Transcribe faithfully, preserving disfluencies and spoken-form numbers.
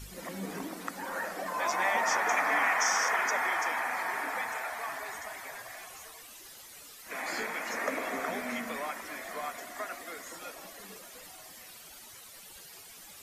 There's an edge, and it's, it's a beauty. Goalkeeper like to right in front of first.